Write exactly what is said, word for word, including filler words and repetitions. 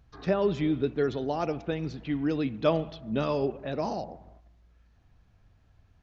tells you that there's a lot of things that you really don't know at all.